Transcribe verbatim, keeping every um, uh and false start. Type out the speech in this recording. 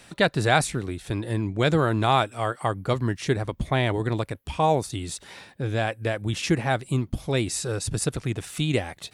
Look at disaster relief and, and whether or not our, our government should have a plan. We're going to look at policies that, that we should have in place, uh, specifically the FEED Act.